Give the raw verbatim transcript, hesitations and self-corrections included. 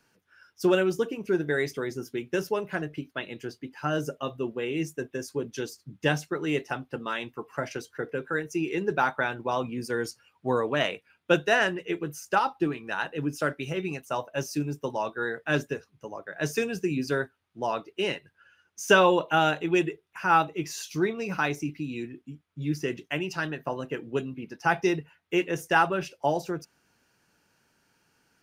So when I was looking through the various stories this week, this one kind of piqued my interest because of the ways that this would just desperately attempt to mine for precious cryptocurrency in the background while users were away. But then it would stop doing that. It would start behaving itself as soon as the logger, as the, the logger, as soon as the user logged in. So uh, it would have extremely high C P U usage anytime it felt like it wouldn't be detected. It established all sorts of